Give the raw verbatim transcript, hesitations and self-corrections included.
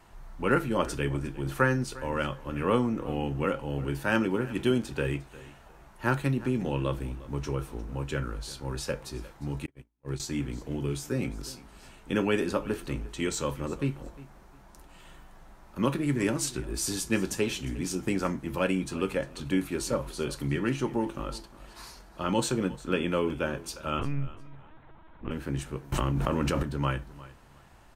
wherever you are today, with with friends or out on your own, or where, or with family, whatever you're doing today, how can you be more loving, more joyful, more generous, more receptive, more giving, more receiving, all those things in a way that is uplifting to yourself and other people? I'm not going to give you the answer to this. This is an invitation to you. These are the things I'm inviting you to look at, to do for yourself. So it's going to be a really short broadcast. I'm also going to let you know that... Um, let me finish. I don't want to jump into my